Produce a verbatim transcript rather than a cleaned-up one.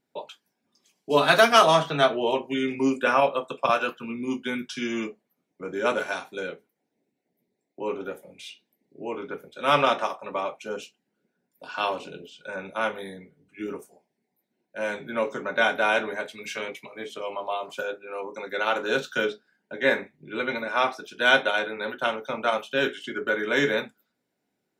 Well, as I got lost in that world, we moved out of the project and we moved into where the other half lived. What a difference. What a difference. And I'm not talking about just the houses, and I mean beautiful. And, you know, because my dad died, we had some insurance money, so my mom said, you know, we're going to get out of this because, again, you're living in a house that your dad died in, and every time you come downstairs, you see the bed he laid in.